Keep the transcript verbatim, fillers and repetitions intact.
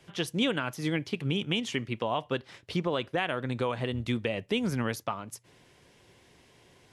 just neo-Nazis, you're going to take ma- mainstream people off, but people like that are going to go ahead and do bad things in response.